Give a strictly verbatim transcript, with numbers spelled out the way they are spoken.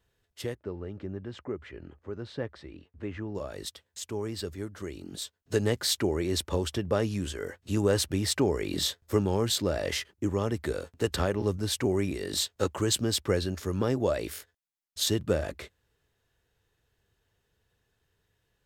Check the link in the description for the sexy, visualized stories of your dreams. The next story is posted by user U S B Stories from r slash erotica. The title of the story is A Christmas Present from My Wife. Sit back,